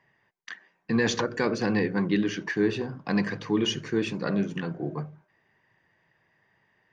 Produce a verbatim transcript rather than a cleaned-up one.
In der Stadt gab es eine evangelische Kirche, eine katholische Kirche und eine Synagoge.